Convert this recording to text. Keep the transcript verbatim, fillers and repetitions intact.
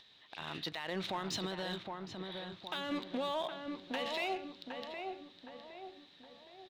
Um, did that inform some of the? Inform some of the? Um, well, um, well, I think. I think. I think.